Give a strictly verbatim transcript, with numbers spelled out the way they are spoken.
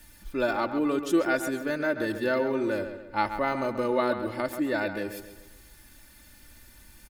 ƒle abolo tso asi vɛ na ɖeviawo le aƒea me be woaɖu hafi yeaɖe